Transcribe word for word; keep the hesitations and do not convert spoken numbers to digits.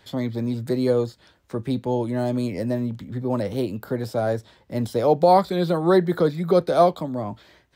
sometimes in these videos for people, you know what I mean? And then people want to hate and criticize and say, oh, boxing isn't rigged because you got the outcome wrong.